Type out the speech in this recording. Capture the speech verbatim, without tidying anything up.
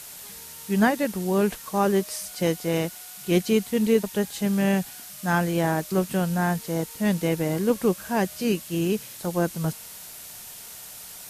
United World College 제제 게지 튠디부터 치면 나리아 롭존 나제 튠데베 룹두 카지기 저거였던